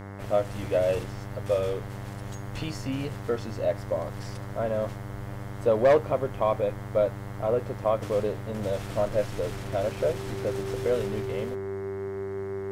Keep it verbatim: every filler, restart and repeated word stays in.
talk to you guys about P C versus Xbox. I know it's a well-covered topic, but I like to talk about it in the context of Counter-Strike because it's a fairly new game.